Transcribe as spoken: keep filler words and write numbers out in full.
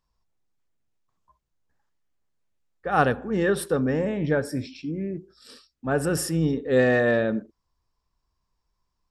Cara, conheço também, já assisti, mas assim, é,